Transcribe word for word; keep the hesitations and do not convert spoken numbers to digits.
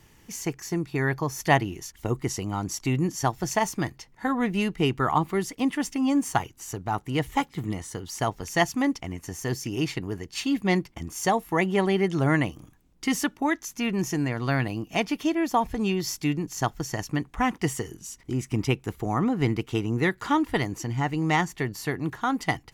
Six empirical studies focusing on student self-assessment. Her review paper offers interesting insights about the effectiveness of self-assessment and its association with achievement and self-regulated learning. To support students in their learning, educators often use student self-assessment practices. These can take the form of indicating their confidence in having mastered certain content,